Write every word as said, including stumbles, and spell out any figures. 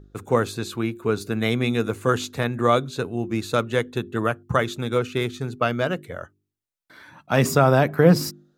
Of course, this week was the naming of the first ten drugs that will be subject to direct price negotiations by Medicare. I saw that, Chris.